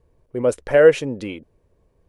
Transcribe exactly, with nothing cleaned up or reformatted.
We must perish indeed.